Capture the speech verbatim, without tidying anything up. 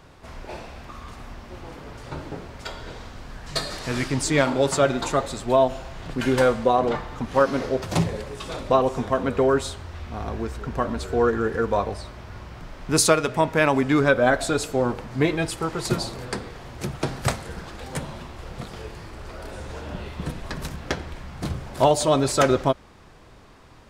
As you can see on both sides of the trucks as well, we do have bottle compartment bottle compartment doors uh, with compartments for your air bottles. This side of the pump panel, we do have access for maintenance purposes. Also on this side of the pump,